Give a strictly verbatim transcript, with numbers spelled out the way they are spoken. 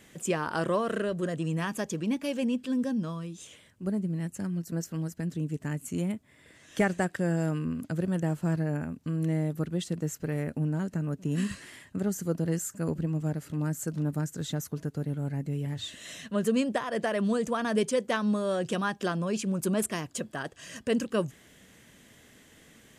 Ția Aror, bună dimineața, ce bine că ai venit lângă noi! Bună dimineața, mulțumesc frumos pentru invitație. Chiar dacă vremea de afară ne vorbește despre un alt anotimp, vreau să vă doresc o primăvară frumoasă dumneavoastră și ascultătorilor Radio Iași. Mulțumim tare, tare mult, Oana, de ce te-am chemat la noi și mulțumesc că ai acceptat, pentru că